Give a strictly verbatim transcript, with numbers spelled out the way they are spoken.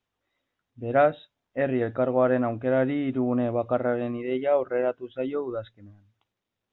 Beraz, Herri Elkargoaren aukerari hirigune bakarraren ideia aurreratu zaio udazkenean.